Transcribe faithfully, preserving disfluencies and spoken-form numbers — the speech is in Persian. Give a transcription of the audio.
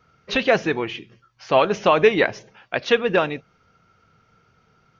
چه کسی باشید؟ سوال ساده ای است و چه بدانید